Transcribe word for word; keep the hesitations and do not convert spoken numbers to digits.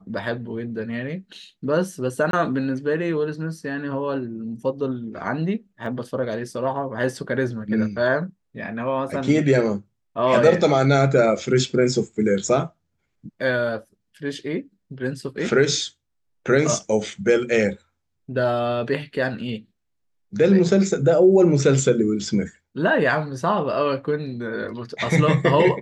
بحبه جدا يعني. بس بس انا بالنسبه لي ويل سميث يعني هو المفضل عندي، بحب اتفرج عليه الصراحه، بحسه كاريزما كده امم فاهم يعني هو مثلا. اكيد يا مان. اه حضرت يعني. معناتها فريش برنس اوف بيلير صح؟ آه فريش ايه؟ برنس اوف ايه؟ فريش اه. برنس اوف بيل اير. ده بيحكي عن ايه؟ ده ده إيه؟ المسلسل، ده اول مسلسل لويل سميث. لا يا عم صعب قوي اكون. اصل هو